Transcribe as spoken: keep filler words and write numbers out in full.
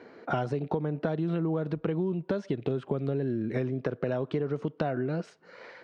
hacen comentarios en lugar de preguntas, y entonces cuando el, el interpelado quiere refutarlas,